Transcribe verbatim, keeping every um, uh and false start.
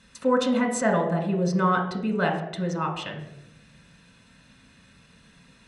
Fortune had settled that he was not to be left to his option.